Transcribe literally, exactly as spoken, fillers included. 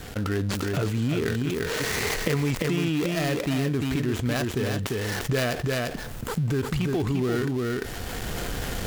hundreds of years. And we see at the end of Peter's message that that the people who were, who were